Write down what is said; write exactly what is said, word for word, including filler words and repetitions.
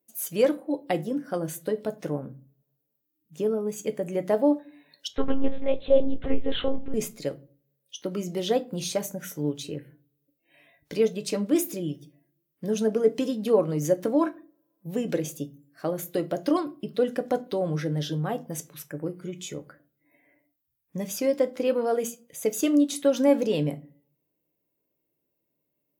Сверху один холостой патрон. Делалось это для того, чтобы невзначай не произошел выстрел, чтобы избежать несчастных случаев. Прежде чем выстрелить, нужно было передернуть затвор, выбросить холостой патрон и только потом уже нажимать на спусковой крючок. На все это требовалось совсем ничтожное время.